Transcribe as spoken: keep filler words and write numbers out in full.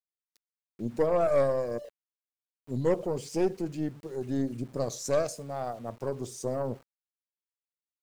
Então, é, o meu conceito de, de, de processo na, na produção